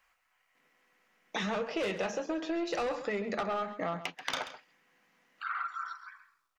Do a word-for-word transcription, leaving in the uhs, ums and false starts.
Ah, okay, das ist natürlich aufregend, aber ja.